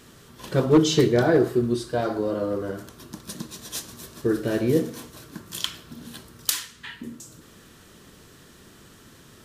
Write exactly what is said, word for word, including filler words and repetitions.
Acabou de chegar, eu fui buscar agora lá na portaria.